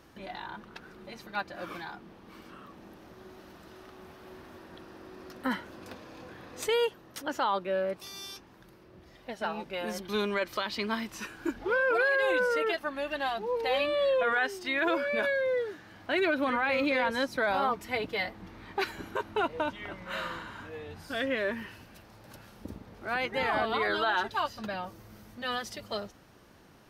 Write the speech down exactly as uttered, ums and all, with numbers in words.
Yeah, they just forgot to open up. Uh, see? That's all good. It's all good. This blue and red flashing lights. What are you doing? Ticket for moving a thing? Arrest you? No. I think there was one right here on this row. I'll take it. If you move this. Right here. Right there no, on your left. What you're talking about. No, that's too close.